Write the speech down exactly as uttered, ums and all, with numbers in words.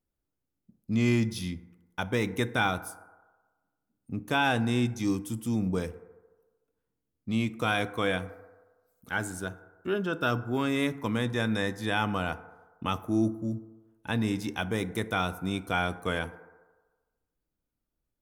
na-eji abeg get out. Nke a na-eji ọtụtụ mgbe n'ịkọ akụkọ ya. Azịza: Prince Jota bụ onye kọmedian Naịjirịa a maara maka okwu a na-eji abeg get out n'ịkọ akụkọ ya.